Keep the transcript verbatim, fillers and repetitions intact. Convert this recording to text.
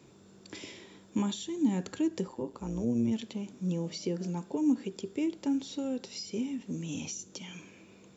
Машины открытых окон умерли, не у всех знакомых и теперь танцуют все вместе.